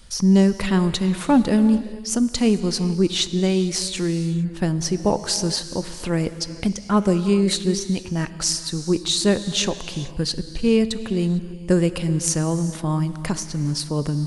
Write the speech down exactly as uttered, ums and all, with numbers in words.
No counter in front, only some tables on which lay strewn fancy boxes of thread and other useless knickknacks to which certain shopkeepers appear to cling, though they can seldom find customers for them.